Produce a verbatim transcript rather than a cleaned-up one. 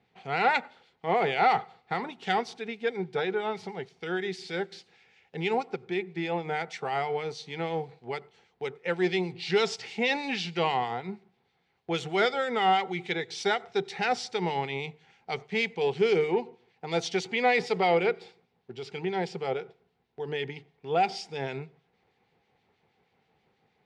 Huh? Oh, yeah. How many counts did he get indicted on? Something like thirty-six. And you know what the big deal in that trial was? You know what, what everything just hinged on was whether or not we could accept the testimony of people who, and let's just be nice about it, we're just going to be nice about it, were maybe less than